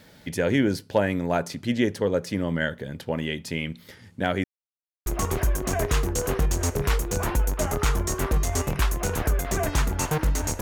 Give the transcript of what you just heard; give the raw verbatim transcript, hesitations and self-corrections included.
detail. He was playing Lat- P G A Tour Latino America in twenty eighteen. Now he's